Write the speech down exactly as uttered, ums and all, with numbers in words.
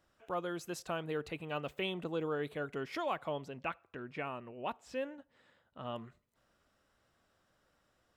brothers. This time they are taking on the famed literary characters Sherlock Holmes and Doctor John Watson. Um,